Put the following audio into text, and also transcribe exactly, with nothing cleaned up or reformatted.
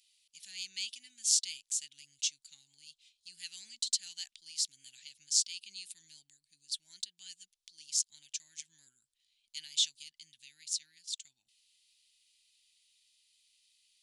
If I am making a mistake, said Ling Chu calmly, you have only to tell that policeman that I have mistaken you for Milburgh, who is wanted by the police on a charge of murder, and I shall get into very serious trouble.